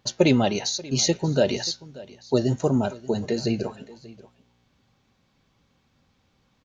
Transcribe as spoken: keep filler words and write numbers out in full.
Las primarias y secundarias pueden formar puentes de hidrógeno.